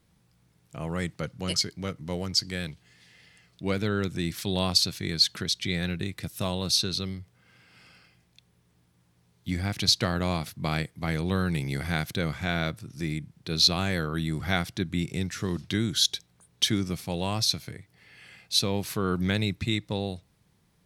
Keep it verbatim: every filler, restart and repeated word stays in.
All right, but once it, but once again, whether the philosophy is Christianity, Catholicism, you have to start off by, by learning. You have to have the desire. You have to be introduced to the philosophy. So for many people,